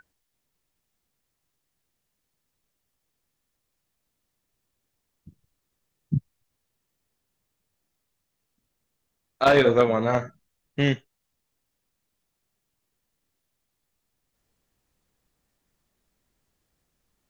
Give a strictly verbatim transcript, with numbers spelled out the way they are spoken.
ايوه طبعا. ها. مم.